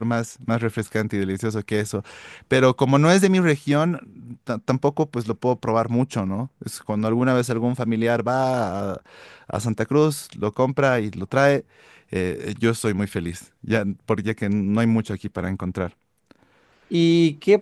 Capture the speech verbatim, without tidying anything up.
más, más refrescante y delicioso que eso. Pero como no es de mi región, ta- tampoco pues lo puedo probar mucho, ¿no? Es cuando alguna vez algún familiar va a, a Santa Cruz, lo compra y lo trae, eh, yo estoy muy feliz, ya, porque ya que no hay mucho aquí para encontrar. ¿Y qué